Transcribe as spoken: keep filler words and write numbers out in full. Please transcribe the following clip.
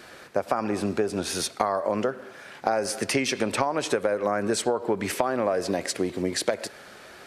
that families and businesses are under. As the Taoiseach and Taoiseach have outlined, this work will be finalised next week, and we expect